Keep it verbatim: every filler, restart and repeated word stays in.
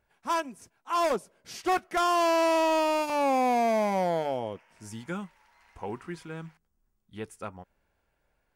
Hans aus Stuttgart! Sieger? Poetry Slam? Jetzt aber.